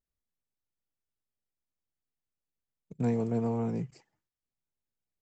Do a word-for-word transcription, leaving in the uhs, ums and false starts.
ايوه، الله ينور عليك.